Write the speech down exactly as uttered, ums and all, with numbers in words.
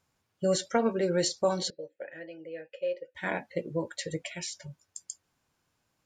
He was probably responsible for adding the arcaded parapet walk to the castle.